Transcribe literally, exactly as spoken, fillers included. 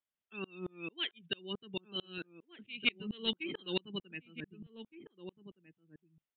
Uh, what if the water bottle? Uh, what? Okay, okay. The, the location of the water bottle matters. I think. The location of the water bottle matters. I think.